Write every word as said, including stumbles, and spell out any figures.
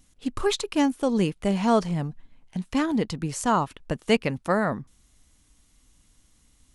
He pushed against the leaf that held him and found it to be soft but thick and firm.